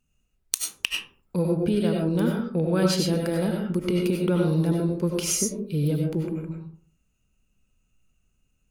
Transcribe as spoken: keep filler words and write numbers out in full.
Obupiira buna obwa kiragala buteekeddwa munda mu bokisi eya bbululu.